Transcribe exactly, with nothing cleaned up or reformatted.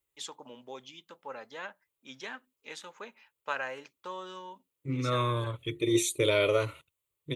hizo como un bollito por allá y ya, eso fue. Para él todo, esa No, qué triste, la verdad.